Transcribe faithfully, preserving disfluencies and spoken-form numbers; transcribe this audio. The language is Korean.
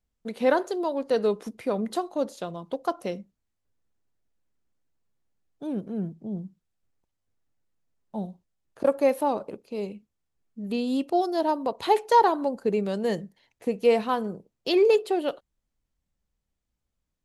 우리 계란찜 먹을 때도 부피 엄청 커지잖아. 똑같아. 응, 응, 응. 어. 그렇게 해서 이렇게 리본을 한번, 팔자를 한번 그리면은 그게 한 일, 이 초 정도,